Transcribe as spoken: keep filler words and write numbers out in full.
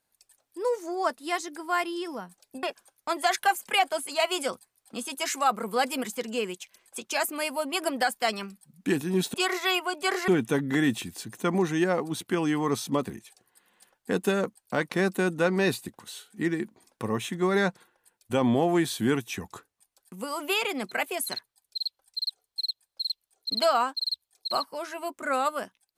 Ну вот, я же говорила. Да, он за шкаф спрятался, я видел. Несите швабру, Владимир Сергеевич. Сейчас мы его мигом достанем. Петя, не стой. Держи его, держи. Стой так горячиться. К тому же я успел его рассмотреть. Это Акета доместикус, или, проще говоря, домовый сверчок. Вы уверены, профессор? Да, похоже, вы правы.